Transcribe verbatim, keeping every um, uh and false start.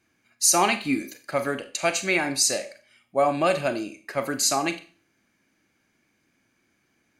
Sonic Youth covered Touch Me I'm Sick, while Mudhoney covered Sonic